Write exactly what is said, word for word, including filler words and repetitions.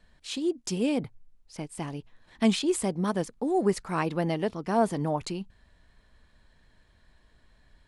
"She did," said Sally, "and she said mothers always cried when their little girls are naughty."